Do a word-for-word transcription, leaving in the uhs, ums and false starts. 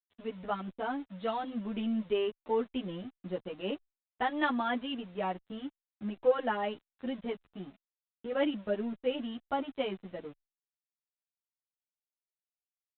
ವಿದ್ವಾಂಸ ಜಾನ್ ಬುಡಿನ್ ಡೆ ಕೋರ್ಟಿನೆ ಜೊತೆಗೆ ತನ್ನ ಮಾಜಿ ವಿದ್ಯಾರ್ಥಿ ಮಿಕೋಲಾಯ್ ಕ್ರಿಝೆಸ್ಕಿ ಇವರಿಬ್ಬರೂ ಸೇರಿ ಪರಿಚಯಿಸಿದರು.